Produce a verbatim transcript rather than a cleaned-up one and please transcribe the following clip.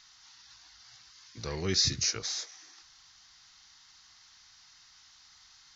давай сейчас